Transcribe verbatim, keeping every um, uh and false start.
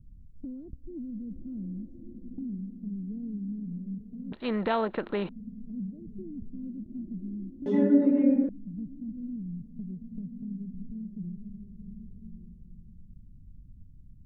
Indelicately.